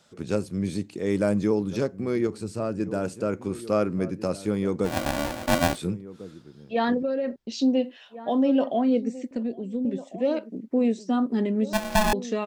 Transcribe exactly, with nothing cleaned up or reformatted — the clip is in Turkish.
yapacağız? Müzik, eğlence olacak mı? Yoksa sadece dersler, kurslar, meditasyon, yoga gibi mi? Yani böyle şimdi on ile on yedisi tabii uzun bir süre. Bu yüzden hani müzik olacak,